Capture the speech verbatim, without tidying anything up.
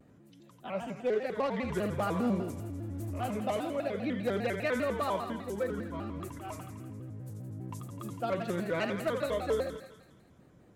As you say, they can't give them balloon. And the balloon when they give them, they get number of people when they come. It's not just, and it's not